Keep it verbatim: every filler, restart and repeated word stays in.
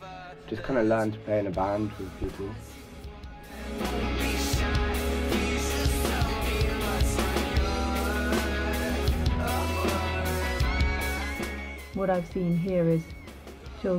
just kind of learn to play in a band with people. What I've seen here is